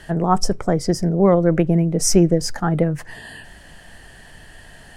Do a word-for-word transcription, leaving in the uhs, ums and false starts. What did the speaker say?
And lots of places in the world are beginning to see this kind of